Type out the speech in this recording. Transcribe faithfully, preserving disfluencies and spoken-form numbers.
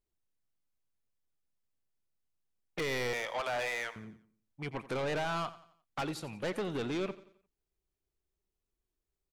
Eh, hola, eh, mi portero era Alison Becker de Liverpool.